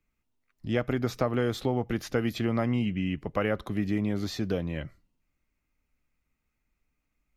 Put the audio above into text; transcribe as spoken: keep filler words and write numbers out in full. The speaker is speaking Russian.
Я предоставляю слово представителю Намибии по порядку ведения заседания.